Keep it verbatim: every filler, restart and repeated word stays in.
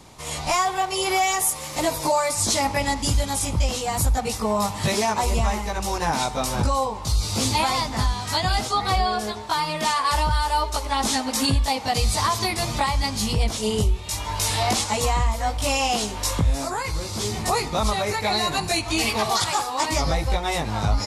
El Ramirez, and of course, syempre nandito na si Thea sa tabi ko. Thea, mag-invite ka na muna habang... Go! Invite and, na. Uh, manood po kayo ng Pyra araw-araw pagkatapos na maghihintay pa rin sa Afternoon Prime ng G M A. Ayan, okay. Alright. Uy, ba, mabait ka ngayon. Kailangan baikin ako kayo. Mabait ka ngayon, ha?